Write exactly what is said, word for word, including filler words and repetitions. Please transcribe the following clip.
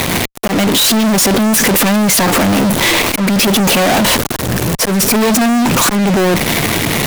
That meant she and her siblings could finally stop running and be taken care of. So the three of them climbed aboard